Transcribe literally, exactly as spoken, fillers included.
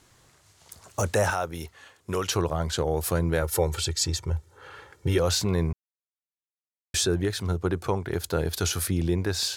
Og der har vi nul tolerance over for enhver form for sexisme. Vi er også sådan en virksomhed på det punkt efter, efter Sofie Lindes